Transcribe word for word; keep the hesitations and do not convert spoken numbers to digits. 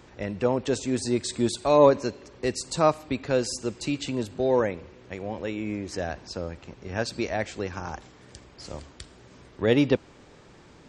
And don't just use the excuse, oh, it's a, it's tough because the teaching is boring. I won't let you use that. So it, can, it has to be actually hot. So, ready to...